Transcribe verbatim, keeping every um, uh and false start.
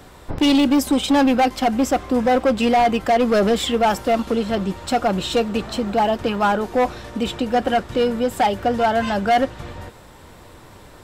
पीलीभीत सूचना विभाग छब्बीस अक्टूबर को जिला अधिकारी वैभव श्रीवास्तव एवं पुलिस अधीक्षक अभिषेक दीक्षित द्वारा त्योहारों को दृष्टिगत रखते हुए साइकिल द्वारा नगर